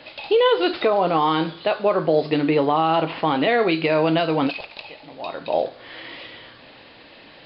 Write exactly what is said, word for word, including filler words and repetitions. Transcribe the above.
He knows what's going on. That water bowl is going to be a lot of fun. There we go. Another one that wants to get in the water bowl.